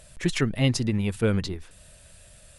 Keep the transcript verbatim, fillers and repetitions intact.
Tristram answered in the affirmative.